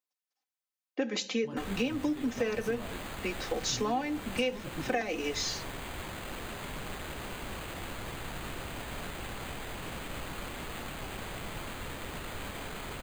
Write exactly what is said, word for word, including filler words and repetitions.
Er bestiet nog geen boekenferve die volslein gifvrij is.